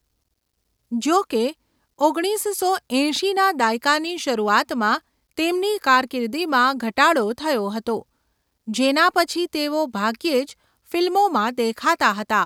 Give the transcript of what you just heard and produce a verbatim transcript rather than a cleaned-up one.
જો કે, ઓગણીસસો એંશીના દાયકાની શરૂઆતમાં તેમની કારકિર્દીમાં ઘટાડો થયો હતો, જેના પછી તેઓ ભાગ્યે જ ફિલ્મોમાં દેખાતા હતા.